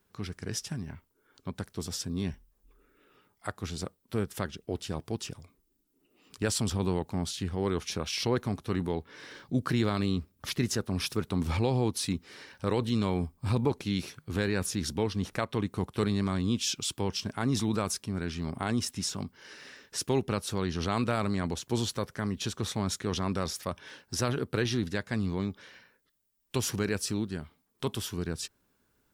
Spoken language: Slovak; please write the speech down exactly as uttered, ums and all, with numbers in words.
akože kresťania. No tak to zase nie. Akože za, to je fakt, že odtiaľ potiaľ. Ja som z hodou okolností hovoril včera s človekom, ktorý bol ukrývaný v štyridsiatom štvrtom v Hlohovci rodinou hlbokých veriacich zbožných katolíkov, ktorí nemali nič spoločné ani s ľudáckym režimom, ani s Tisom. Spolupracovali so žandármi alebo s pozostatkami československého žandárstva. Prežili vďaka nim vojnu. To sú veriaci ľudia. Toto sú veriaci.